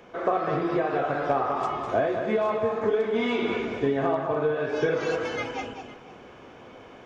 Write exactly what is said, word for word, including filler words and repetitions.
नहीं किया जा सकता। ऐसी ऑफिस खुलेगी कि यहाँ पर जो है सिर्फ